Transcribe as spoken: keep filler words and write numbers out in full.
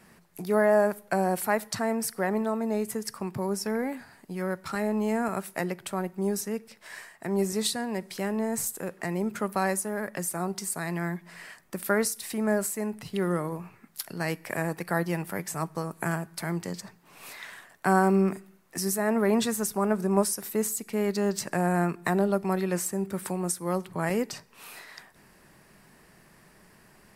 You're a, a five times Grammy-nominated composer. You're a pioneer of electronic music, a musician, a pianist, a, an improviser, a sound designer, the first female synth hero, like uh, The Guardian, for example, uh, termed it. Um, Suzanne ranges as one of the most sophisticated uh, analog modular synth performers worldwide.